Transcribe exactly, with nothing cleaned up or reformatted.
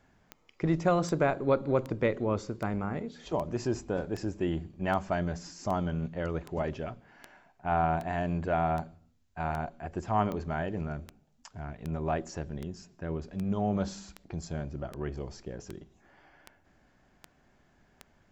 Could you tell us about what, what the bet was that they made? Sure. This is the this is the now famous Simon Ehrlich wager, uh, and uh, uh, at the time it was made in the uh, in the late seventies, there was enormous concerns about resource scarcity.